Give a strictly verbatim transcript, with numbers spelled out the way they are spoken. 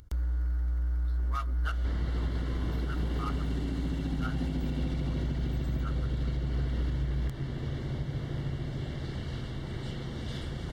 su hábitat,